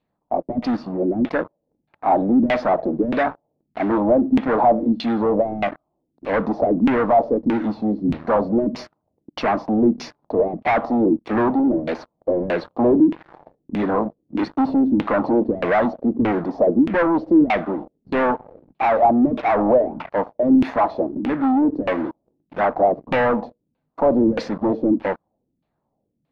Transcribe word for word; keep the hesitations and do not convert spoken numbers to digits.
Our party is united, our leaders are together. I mean, when people have issues over or disagree over certain issues, it does not translate to our party imploding or, ex or exploding. You know, these issues will continue to arise, people will disagree, but we still agree. So I am not aware of any faction, maybe you tell me, that have called for the resignation of